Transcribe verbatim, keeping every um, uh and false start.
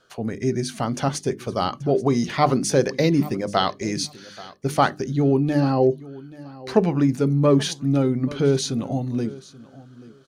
for me. It is fantastic for that. What we haven't said anything about is the fact that you're now probably the most known person on LinkedIn.